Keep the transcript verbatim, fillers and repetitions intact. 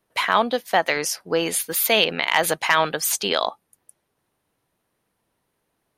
pound of feathers weighs the same as a pound of steel.